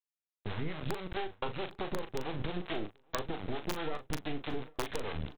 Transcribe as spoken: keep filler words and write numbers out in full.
জীবজন্তু অসুস্থতা প্রবর্ধনকে হয়তো গোপনে রাখতে চেয়েছিলেন এই কারণে।